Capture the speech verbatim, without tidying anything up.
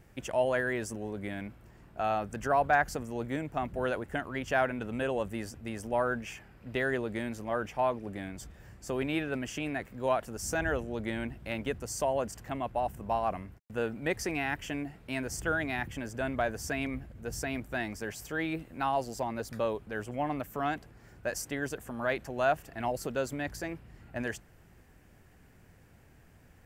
reach all areas of the lagoon. Uh, the drawbacks of the lagoon pump were that we couldn't reach out into the middle of these, these large dairy lagoons and large hog lagoons. So we needed a machine that could go out to the center of the lagoon and get the solids to come up off the bottom. The mixing action and the stirring action is done by the same, the same things. There's three nozzles on this boat. There's one on the front that steers it from right to left and also does mixing, and there's